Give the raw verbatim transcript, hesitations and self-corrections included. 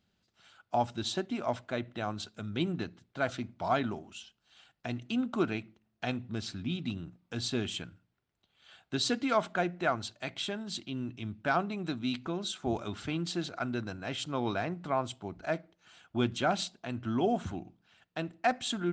of the City of Cape Town's amended traffic bylaws, an incorrect and misleading assertion. The City of Cape Town's actions in impounding the vehicles for offences under the National Land Transport Act were just and lawful and absolutely